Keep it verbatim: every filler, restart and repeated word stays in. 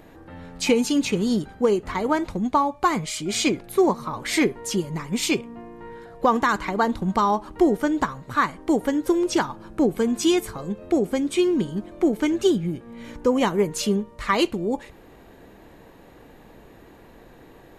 全心全意为台湾同胞办实事、做好事、解难事。广大台湾同胞不分党派、不分宗教、不分阶层、不分军民、不分地域，都要认清台独